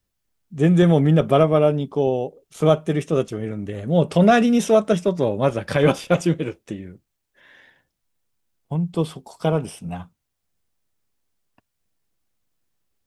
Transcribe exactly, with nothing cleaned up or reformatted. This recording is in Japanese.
全然もうみんなバラバラにこう、座ってる人たちもいるんで、もう隣に座った人とまずは会話し始めるっていう。本当そこからですね。